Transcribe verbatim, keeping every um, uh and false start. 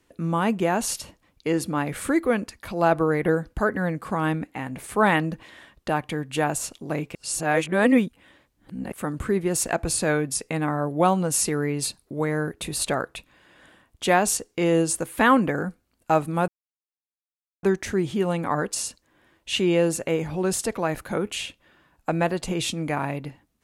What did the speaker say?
My guest is my frequent collaborator, partner in crime, and friend, Doctor Jess Lake Sagenui, from previous episodes in our wellness series, Where to Start. Jess is the founder of Mother Tree Healing Arts. She is a holistic life coach, a meditation guide,